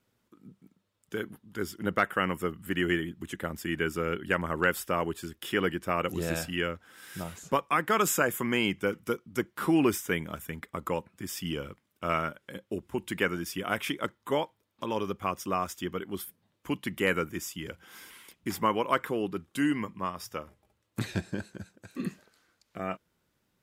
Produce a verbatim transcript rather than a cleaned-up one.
there's in the background of the video here, which you can't see, there's a Yamaha Revstar, which is a killer guitar that was yeah. this year. Nice. But I got to say, for me, the, the, the coolest thing I think I got this year, uh, or put together this year, actually I got a lot of the parts last year, but it was put together this year, is my what I call the Doom Master. uh,